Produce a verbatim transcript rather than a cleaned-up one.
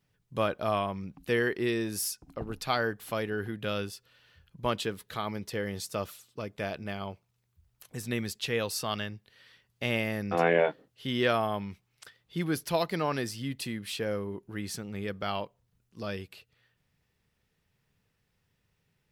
But um, there is a retired fighter who does a bunch of commentary and stuff like that now. His name is Chael Sonnen, and oh, yeah. he um he was talking on his YouTube show recently about like